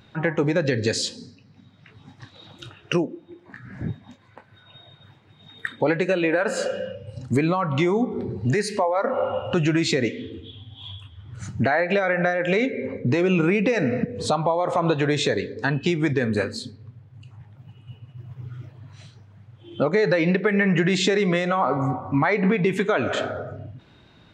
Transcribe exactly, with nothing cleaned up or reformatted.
wanted to be the judges. True. Political leaders will not give this power to judiciary. Directly or indirectly, they will retain some power from the judiciary and keep with themselves. Okay, the independent judiciary may not, might be difficult